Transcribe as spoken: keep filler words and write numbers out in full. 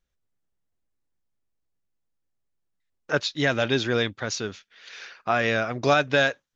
That's yeah, that is really impressive. I uh, I'm glad that